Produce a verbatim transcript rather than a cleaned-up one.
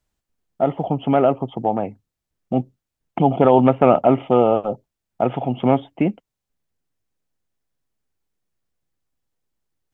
ألف وخمسمية ل ألف وسبعمية. ممكن ممكن اقول مثلا ألف، ألف وخمسمية وستين.